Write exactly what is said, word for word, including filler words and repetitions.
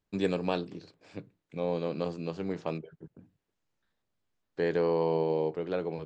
un día normal ir. No, no, no, no soy muy fan de... Pero, pero claro, como